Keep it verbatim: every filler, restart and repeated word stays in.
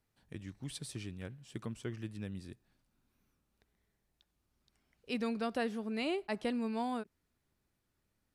Et du coup, ça, c'est génial. C'est comme ça que je l'ai dynamisé. Et donc, dans ta journée, à quel moment